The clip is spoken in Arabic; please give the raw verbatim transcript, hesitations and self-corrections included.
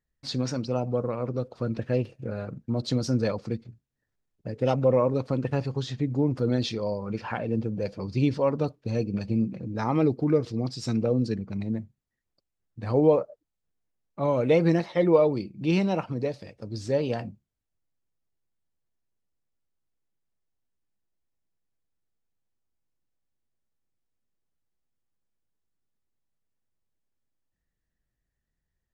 ماتش مثلا بتلعب بره ارضك فانت خايف، آه، ماتش مثلا زي افريقيا، آه، تلعب بره ارضك فانت خايف يخش فيك جون، فماشي اه ليك حق ان انت تدافع وتيجي في ارضك تهاجم. لكن اللي عمله كولر في ماتش سان داونز اللي كان هنا، ده هو اه لعب هناك حلو قوي، جه هنا راح مدافع، طب ازاي يعني؟